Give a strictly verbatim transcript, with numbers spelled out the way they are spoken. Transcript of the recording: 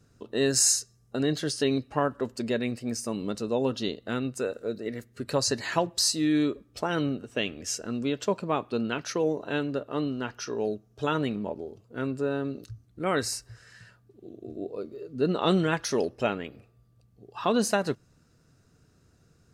is an interesting part of the getting things done methodology, and uh, it, because it helps you plan things. And we are talking about the natural and the unnatural planning model. And um, Lars, the unnatural planning, how does that occur?